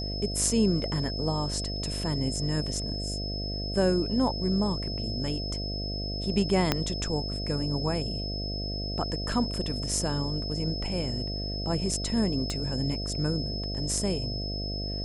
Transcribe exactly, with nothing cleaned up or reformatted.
It seemed an at last to Fanny's nervousness, though not remarkably late. He began to talk of going away, but the comfort of the sound was impaired by his turning to her the next moment and saying,